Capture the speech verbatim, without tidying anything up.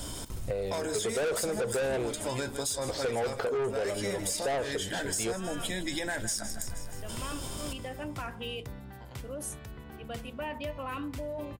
آرزوی مثلا فاقد با سالهای قبل برای که امسالش نرسم ممکنه دیگه نرسم. Demam, mengidahkan pahit, terus tiba-tiba dia ke lambung.